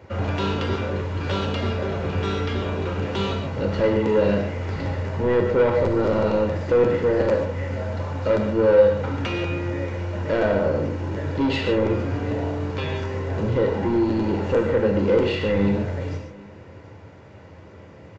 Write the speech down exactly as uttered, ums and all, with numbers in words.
I'll tell you that we were put off on the third fret of the uh, D string and hit the third fret of the A string.